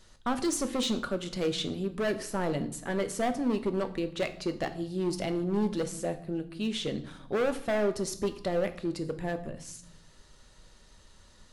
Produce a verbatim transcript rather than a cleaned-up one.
After sufficient cogitation, he broke silence, and it certainly could not be objected that he used any needless circumlocution, or failed to speak directly to the purpose.